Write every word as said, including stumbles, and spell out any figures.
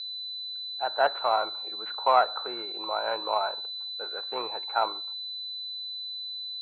At that time, it was quite clear in my own mind that the thing had come